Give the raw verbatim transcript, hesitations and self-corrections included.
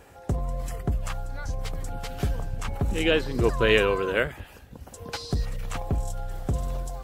You guys can go play it over there.